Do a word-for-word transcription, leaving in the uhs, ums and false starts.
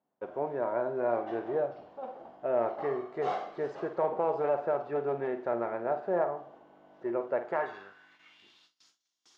Il n'y a rien à me dire. Alors, qu'est-ce que t'en penses de l'affaire Dieudonné? T'en as rien à faire, hein. T'es dans ta cage.